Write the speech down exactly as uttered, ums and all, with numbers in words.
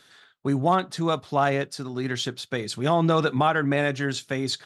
We want to apply it to the leadership space. We all know that modern managers face